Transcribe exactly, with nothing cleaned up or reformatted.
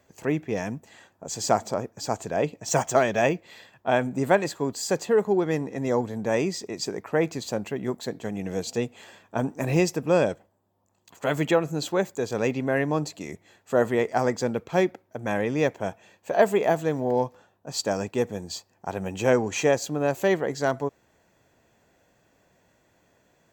three p.m. That's a Saturday, a Saturday, a satire day. Um, the event is called Satirical Women in the Olden Days. It's at the Creative Centre at York St John University. Um, and here's the blurb. For every Jonathan Swift, there's a Lady Mary Montagu. For every Alexander Pope, a Mary Leopold. For every Evelyn Waugh, a Stella Gibbons. Adam and Joe will share some of their favourite examples